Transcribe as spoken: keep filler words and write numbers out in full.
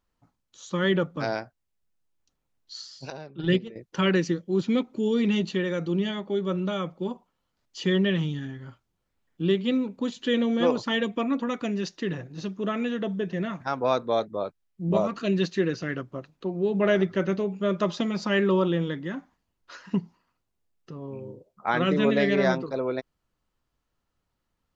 Side upper, हाँ हाँ, नहीं लेकिन नहीं। थर्ड एसी उसमें कोई नहीं छेड़ेगा, दुनिया का कोई बंदा आपको छेड़ने नहीं आएगा। लेकिन कुछ ट्रेनों में वो तो साइड अपर ना थोड़ा कंजेस्टेड है, जैसे पुराने जो डब्बे थे ना, हाँ, बहुत बहुत बहुत बहुत। बहुत कंजेस्टेड है साइड अपर, तो वो बड़ा हाँ। दिक्कत है, तो मैं- तब से मैं साइड लोअर लेने लग गया। हम्म। तो आंटी राजधानी बोलेंगे, वगैरह में तो, अंकल बोलेंगे,